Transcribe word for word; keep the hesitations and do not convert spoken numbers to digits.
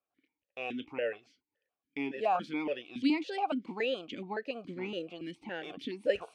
on the prairies. And its yeah. personality is... We actually have a grange, a working grange in this town, which is, like,